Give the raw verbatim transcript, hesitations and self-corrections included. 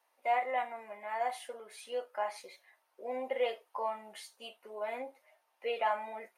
dar l'anomenada solució Cases, un reconstituent per a multes.